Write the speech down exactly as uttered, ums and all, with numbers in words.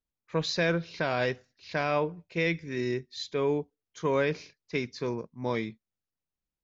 Prosser, llaeth, llaw, ceg ddu, stow, troell, teitl, moi.